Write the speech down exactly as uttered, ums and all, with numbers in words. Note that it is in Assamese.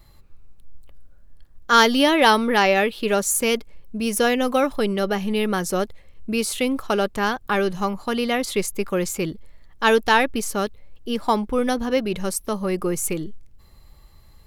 আলিয়া ৰাম ৰায়াৰ শিৰচ্ছেদ বিজয়নগৰ সৈন্যবাহিনীৰ মাজত বিশৃংখলতা আৰু ধ্বংসলীলাৰ সৃষ্টি কৰিছিল আৰু তাৰ পিছত ই সম্পূৰ্ণভাৱে বিধ্বস্ত হৈ গৈছিল।